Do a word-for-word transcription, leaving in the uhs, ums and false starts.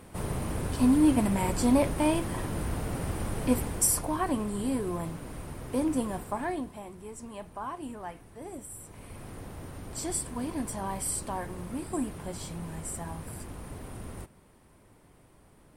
Can you even imagine it, babe? If squatting you and bending a frying pan gives me a body like this, just wait until I start really pushing myself.